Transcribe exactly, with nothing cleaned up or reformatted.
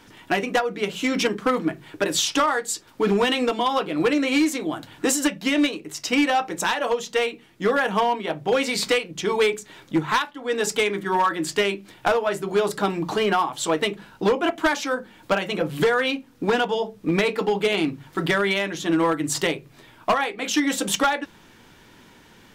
And I think that would be a huge improvement. But it starts with winning the mulligan, winning the easy one. This is a gimme. It's teed up. It's Idaho State. You're at home. You have Boise State in two weeks. You have to win this game if you're Oregon State. Otherwise, the wheels come clean off. So I think a little bit of pressure, but I think a very winnable, makeable game for Gary Anderson and Oregon State. All right, make sure you're subscribed.